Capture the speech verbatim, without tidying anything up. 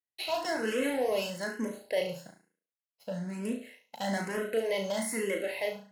حاجة وليها مميزات مختلفة، فاهماني؟ أنا برضو من الناس اللي بحب